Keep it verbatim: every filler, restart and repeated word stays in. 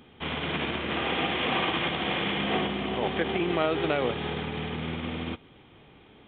Oh, fifteen miles an hour.